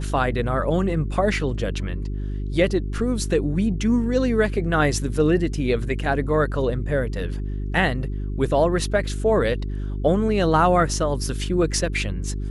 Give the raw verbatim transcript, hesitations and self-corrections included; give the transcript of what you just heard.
justified in our own impartial judgment, yet it proves that we do really recognize the validity of the categorical imperative, and, with all respect for it, only allow ourselves a few exceptions,